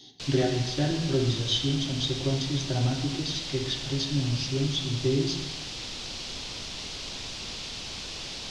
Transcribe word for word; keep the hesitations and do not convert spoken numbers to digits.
Realitzar improvisacions amb seqüències dramàtiques que expressen emocions i idees